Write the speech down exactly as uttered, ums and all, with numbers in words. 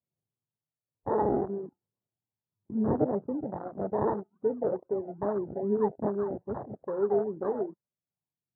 Um, now that I think about it, my dad did those things both, but he was probably like, this is cool, this is both.